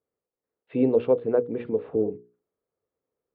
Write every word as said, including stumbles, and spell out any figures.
في نشاط هناك مش مفهوم.